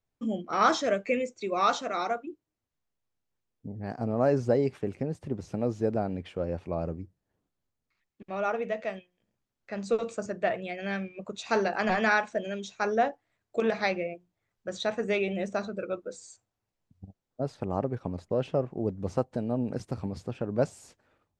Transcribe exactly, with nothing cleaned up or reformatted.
هم عشرة كيمستري وعشرة عربي. يعني انا ناقص زيك في الكيمستري، بس ناقص زياده عنك شويه في العربي. ما هو العربي ده كان كان صدفة صدقني، يعني انا ما كنتش حلة، انا انا عارفة ان انا مش حلة كل حاجة يعني، بس مش عارفة ازاي نقصت عشر درجات بس. بس في العربي خمستاشر، واتبسطت ان انا نقصت خمستاشر بس.